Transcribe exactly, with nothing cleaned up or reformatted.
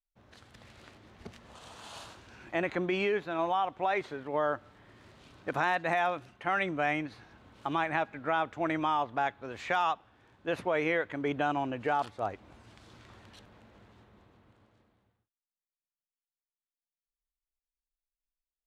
And it can be used in a lot of places where if I had to have turning vanes, I might have to drive twenty miles back to the shop. This way here, it can be done on the job site.